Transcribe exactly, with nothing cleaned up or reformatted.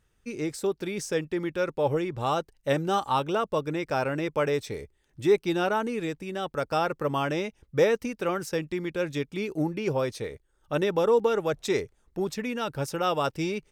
એકસો ત્રીસ સેન્ટીમીટર પહોળી ભાત એમના આગલા પગને કારણે પડે છે, જે કિનારાની રેતીના પ્રકાર પ્રમાણે બેથી ત્રણ સેન્ટીમીટર જેટલી ઊંડી હોય છે અને બરોબર વચ્ચે પૂંછડીના ઘસડાવાથી